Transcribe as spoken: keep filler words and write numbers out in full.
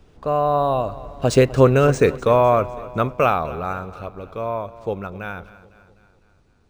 ก็พอเช็ดโทนเนอร์เสร็จก็น้ำเปล่าล้างครับแล้วก็โฟมล้างหน้า